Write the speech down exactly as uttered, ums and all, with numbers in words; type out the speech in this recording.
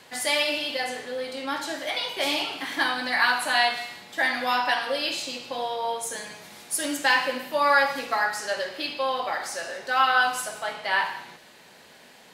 Say he doesn't really do much of anything. When they're outside trying to walk on a leash, he pulls and swings back and forth. He barks at other people, barks at other dogs, stuff like that.